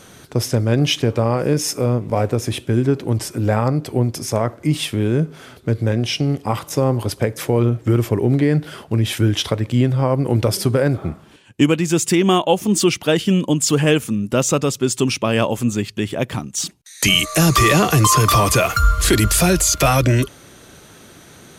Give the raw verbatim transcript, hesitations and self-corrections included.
dass der Mensch, der da ist, weiter sich bildet und lernt und sagt, ich will mit Menschen achtsam, respektvoll, würdevoll umgehen und ich will Strategien haben, um das zu beenden. Über dieses Thema offen zu sprechen und zu helfen, das hat das Bistum Speyer offensichtlich erkannt. Die R P R eins Reporter für die Pfalz, Baden